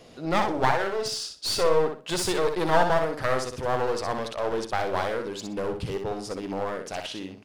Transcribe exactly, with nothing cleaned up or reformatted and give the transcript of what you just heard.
not wireless. So just so you know, in all modern cars, the throttle is almost always by wire. There's no cables anymore. It's actually